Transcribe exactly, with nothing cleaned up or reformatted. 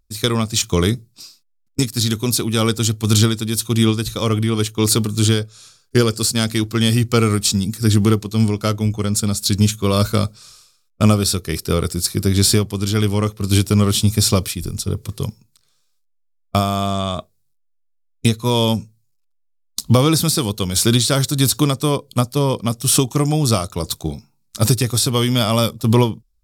teďka jdou na ty školy. Někteří dokonce udělali to, že podrželi to děcko díl teďka o rok díl ve školce, protože je letos nějaký úplně hyperročník, takže bude potom velká konkurence na středních školách a, a na vysokých teoreticky, takže si ho podrželi o rok, protože ten ročník je slabší, ten, co jde potom. A jako bavili jsme se o tom, jestli když dáš to děcko na, to, na, to, na tu soukromou základku, a teď jako se bavíme, ale to bylo